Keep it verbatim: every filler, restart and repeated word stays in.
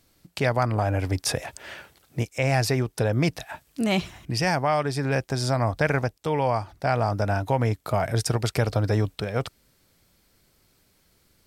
kaikkia one-liner-vitsejä, niin eihän se juttele mitään. Niin. Niin sehän vaan oli silleen, että se sanoo, tervetuloa, täällä on tänään komiikkaa, ja sitten se rupesi kertoa niitä juttuja, jotka